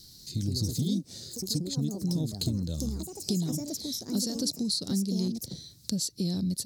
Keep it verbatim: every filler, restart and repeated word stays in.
Philosophie zugeschnitten auf Kinder. Genau. Also er hat das Buch so angelegt, dass er mit